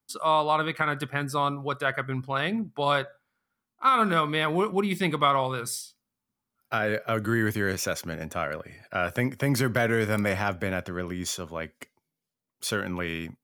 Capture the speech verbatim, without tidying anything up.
Uh, a lot of it kind of depends on what deck I've been playing, but I don't know, man. What, what do you think about all this? I agree with your assessment entirely. I uh, think things are better than they have been at the release of like certainly